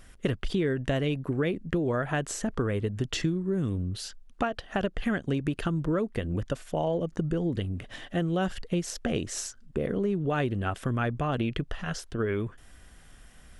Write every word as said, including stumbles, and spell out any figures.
It appeared that a great door had separated the two rooms, but had apparently become broken with the fall of the building and left a space barely wide enough for my body to pass through.